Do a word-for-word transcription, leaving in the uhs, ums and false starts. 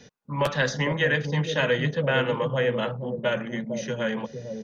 ما تصمیم گرفتیم شرایط برنامه‌های محبوب بر روی گوشی‌های